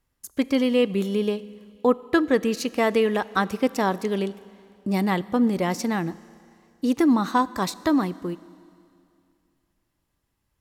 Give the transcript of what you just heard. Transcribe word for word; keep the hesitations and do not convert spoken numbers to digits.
ഹോസ്പിറ്റലിലെ ബില്ലിലെ ഒട്ടും പ്രതീക്ഷിക്കാതെയുള്ള അധിക ചാർജുകളിൽ ഞാൻ അൽപ്പം നിരാശനാണ്. ഇത് മഹാകഷ്ടമായിപ്പോയി.